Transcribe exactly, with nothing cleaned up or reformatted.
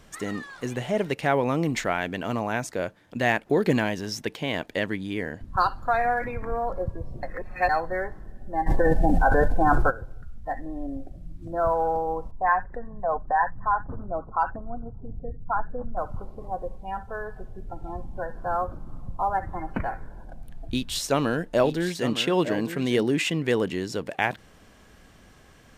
is the head of the Kawalungen tribe in Unalaska that organizes the camp every year. Top priority rule is respect elders, mentors, and other campers. That means no sassing, no back talking, no talking when your teacher's talking, no pushing other campers, to keep our hands to ourselves, all that kind of stuff. Each summer, elders Each summer, and children elders from the Aleutian villages of At